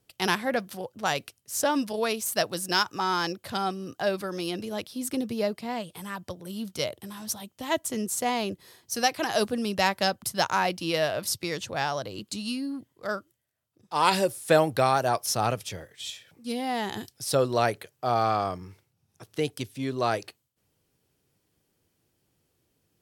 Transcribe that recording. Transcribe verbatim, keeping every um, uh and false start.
and I heard a vo- like some voice that was not mine come over me and be like, he's going to be okay. And I believed it. And I was like, that's insane. So that kind of opened me back up to the idea of spirituality. Do you, or? I have found God outside of church. Yeah. So like, um, I think if you like,